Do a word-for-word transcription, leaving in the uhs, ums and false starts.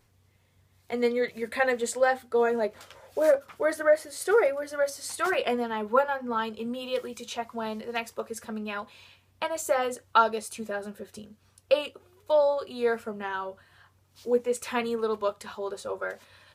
And then you're you're kind of just left going like, where where's the rest of the story? Where's the rest of the story? And then I went online immediately to check when the next book is coming out, and it says August two thousand fifteen. A full year from now, with this tiny little book to hold us over.